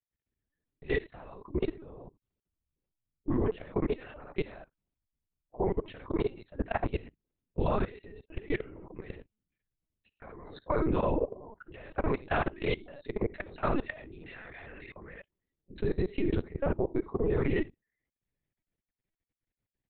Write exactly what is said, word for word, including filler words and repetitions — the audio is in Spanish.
He estado comiendo mucha comida rápida, o mucha comida instantánea. Hoy prefiero no comer. Estamos cuando ya está muy tarde y ya estoy muy cansado, ya ni me da ganas de comer. Entonces decido que tampoco he comido bien.